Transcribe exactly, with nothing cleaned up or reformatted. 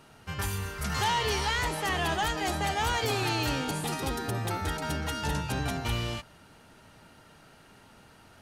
Dori Lázaro, ¿dónde está Doris?